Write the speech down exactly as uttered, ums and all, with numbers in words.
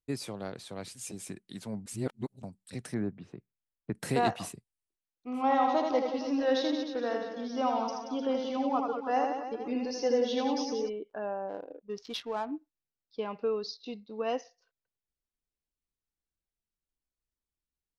Et sur la, sur la Chine, c'est, c'est, ils ont des hot dogs qui sont très, très épicés. C'est très Bah, épicé. ouais, en fait, la cuisine de la Chine, tu peux la diviser en six régions à peu près. Et une de ces régions, c'est euh, le Sichuan, qui est un peu au sud-ouest.